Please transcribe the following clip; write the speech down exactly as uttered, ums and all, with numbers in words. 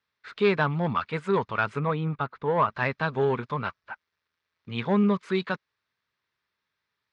不敬弾も負けず劣らずのインパクトを与えたゴールとなった。日本の追加